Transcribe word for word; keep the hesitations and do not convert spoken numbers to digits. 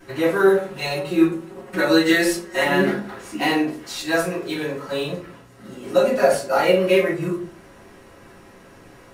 I give her GameCube privileges, and and she doesn't even clean. Look at this. I even gave her you.